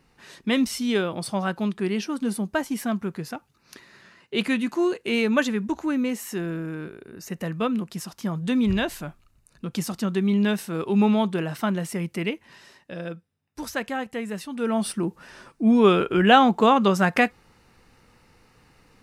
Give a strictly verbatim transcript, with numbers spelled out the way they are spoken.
Même si euh, on se rendra compte que les choses ne sont pas si simples que ça. Et que du coup, et moi j'avais beaucoup aimé ce, cet album, donc qui est sorti en deux mille neuf, donc qui est sorti en deux mille neuf euh, au moment de la fin de la série télé, euh, pour sa caractérisation de Lancelot, où euh, là encore, dans un cas